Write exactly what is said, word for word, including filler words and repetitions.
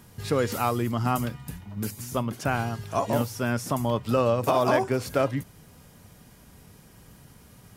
Choice Ali Muhammad, Mister Summertime. Uh-oh. You know what I'm saying? Summer of love, all Uh-oh. that good stuff. You